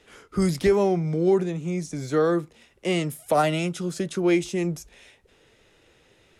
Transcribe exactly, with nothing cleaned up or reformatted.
who's given him more than he's deserved in financial situations.